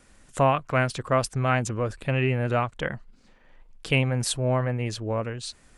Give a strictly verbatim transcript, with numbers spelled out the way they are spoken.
Thought glanced across the minds of both Kennedy and the doctor. Caimans swarm in these waters.